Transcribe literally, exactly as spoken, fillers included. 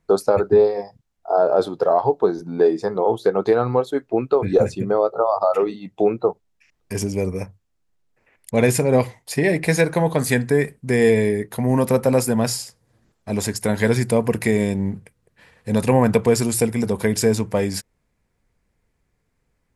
tarde a, a su trabajo, pues le dicen, no, usted no tiene almuerzo y punto, y así me va a trabajar hoy y punto. Eso es verdad. Por eso, pero sí, hay que ser como consciente de cómo uno trata a las demás, a los extranjeros y todo, porque en, en otro momento puede ser usted el que le toca irse de su país.